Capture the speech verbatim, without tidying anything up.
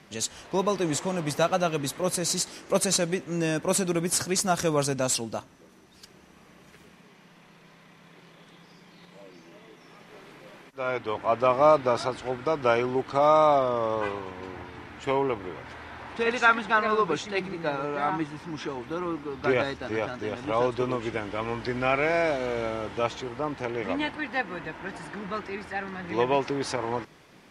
გლობალტივის ქონების დაყადაღების პროცესის პროცესები პროცედურები ცხრის ნახევარზე დასრულდა. დაედო ყადაღა დასაწყობდა დაილუქა ჩვეულებრივად. მთელი ღამის განმავლობაში ტექნიკა ამისთვის მუშაობდა, რომ გადაეტანა თანხები. რაოდენობიდან გამომდინარე დასჭირდა მთელი ღამე. ვინ აკვრდებოდა პროცესს გლობალტივის წარმომადგენლები? გლობალტივის წარმომადგენლები